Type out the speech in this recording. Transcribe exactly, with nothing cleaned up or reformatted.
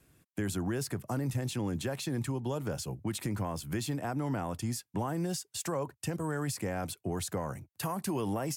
There's a risk of unintentional injection into a blood vessel, which can cause vision abnormalities, blindness, stroke, temporary scabs, or scarring. Talk to a licensed